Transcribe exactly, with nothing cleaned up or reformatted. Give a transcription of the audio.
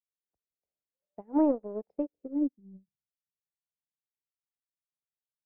Самый лучший человек.